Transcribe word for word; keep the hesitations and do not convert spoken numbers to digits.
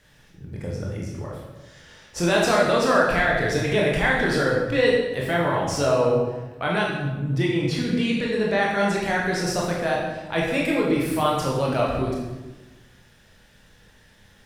because uh, he's a dwarf. So that's our those are our characters, and again, the characters are a bit ephemeral. So I'm not digging too deep into the backgrounds of characters and stuff like that. I think it would be fun to look up who